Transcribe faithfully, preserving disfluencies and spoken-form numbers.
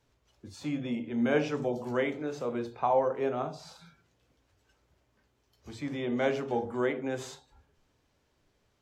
We see the immeasurable greatness of his power in us. We see the immeasurable greatness